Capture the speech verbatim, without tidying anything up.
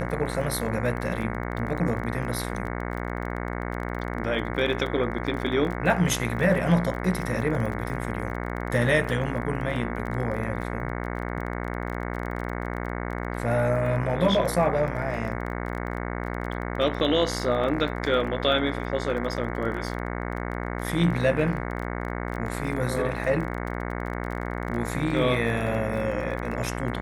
تاكل خمس وجبات تقريبا، انا باكل وجبتين بس في اليوم. ده اجباري تاكل وجبتين في اليوم؟ لا مش اجباري، انا طقتي تقريبا وجبتين في اليوم، تلاتة يوم ما اكون ميت بالجوع يعني فاهم. فالموضوع بقى صعب قوي معايا يعني. طب خلاص، عندك مطاعم ايه في الحصري مثلا كويس؟ في بلبن، وفي وزير اه الحلو، وفي اه آه، القشطوطة.